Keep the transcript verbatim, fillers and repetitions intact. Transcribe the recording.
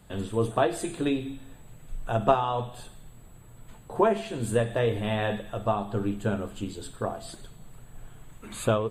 And it was basically about questions that they had about the return of Jesus Christ. So